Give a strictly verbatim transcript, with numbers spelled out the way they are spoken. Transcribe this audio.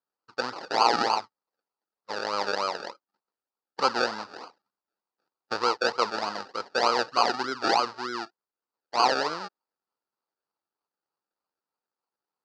Não é um problema. Não é qualquer problema, não. É só uma habilidade além